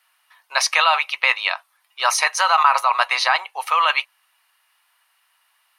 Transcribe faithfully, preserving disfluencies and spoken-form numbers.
Nasqué la Viquipèdia, i el setze de març del mateix any ho féu la Viquipèdia.